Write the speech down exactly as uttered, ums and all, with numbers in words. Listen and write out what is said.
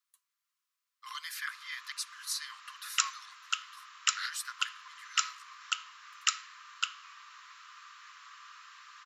René Ferrier est expulsé en toute fin de rencontre, juste après le bruit du Havre.